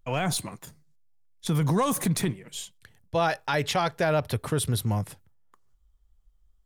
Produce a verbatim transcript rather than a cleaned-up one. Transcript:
last month. So the growth continues. But I chalked that up to Christmas month.